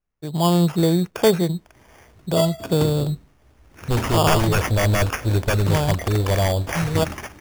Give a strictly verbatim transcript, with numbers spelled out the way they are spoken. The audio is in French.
Moi-même, je l'ai eu très jeune. Donc, euh, donc euh, ah, c'est normal, tout dépend de notre ouais. un peu, voilà, on... ouais.